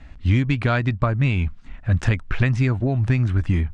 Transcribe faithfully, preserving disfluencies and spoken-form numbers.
You be guided by me, and take plenty of warm things with you.